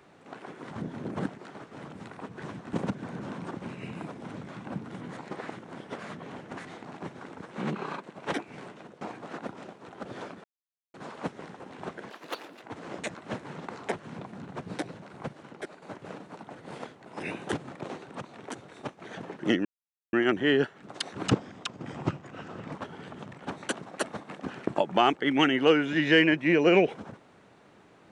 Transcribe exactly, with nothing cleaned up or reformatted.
Around here. I'll bump him when he loses his energy a little.